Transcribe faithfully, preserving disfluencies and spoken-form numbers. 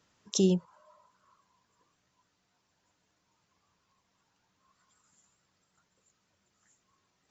ки.